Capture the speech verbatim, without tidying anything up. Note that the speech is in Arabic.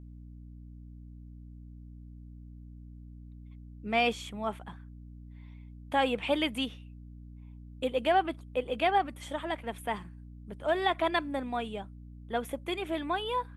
ماشي، موافقة. طيب حل دي. الإجابة بت... الإجابة بتشرح لك نفسها. بتقول لك أنا ابن المية، لو سبتني في المية